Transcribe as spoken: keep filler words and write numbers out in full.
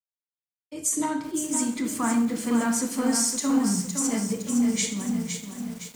It's not easy to find the philosopher's stone, said the Englishman.